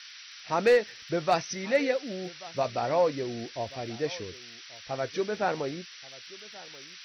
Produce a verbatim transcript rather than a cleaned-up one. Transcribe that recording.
همه به وسیله او و برای او آفریده شد. توجه بفرمایید